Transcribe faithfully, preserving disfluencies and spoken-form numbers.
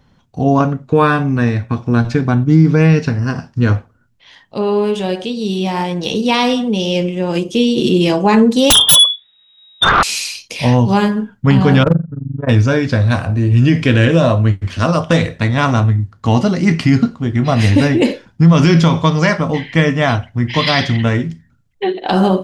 ô ăn quan này, hoặc là chơi bắn bi ve chẳng hạn nhỉ. Ừ, rồi cái gì à, nhảy dây nè, rồi cái gì à, quăng dép. Ồ, quăng mình có nhớ ờ, nhảy dây chẳng hạn, thì hình như cái đấy là mình khá là tệ, thành ra là mình có rất là ít ký ức về cái màn nhảy dây. Nhưng mà riêng trò quăng dép là ok nha, mình quăng ai chúng đấy. ờ,